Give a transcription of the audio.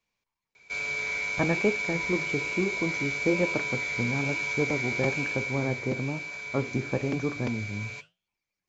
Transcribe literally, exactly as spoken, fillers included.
En aquest cas l'objectiu consisteix a perfeccionar l'acció de govern que duen a terme els diferents organismes.